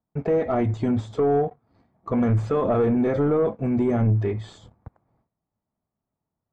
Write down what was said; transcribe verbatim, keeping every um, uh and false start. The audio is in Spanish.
iTunes Store comenzó a venderlo un día antes.